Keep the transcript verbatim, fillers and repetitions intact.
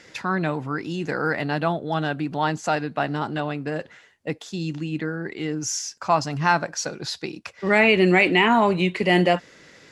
turnover either. And I don't want to be blindsided by not knowing that a key leader is causing havoc, so to speak. Right. And right now you could end up